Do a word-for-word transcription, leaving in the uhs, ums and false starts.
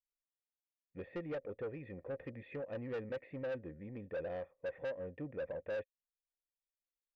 Le C E L I A P autorise une contribution annuelle maximale de huit mille dollars, offrant un double avantage.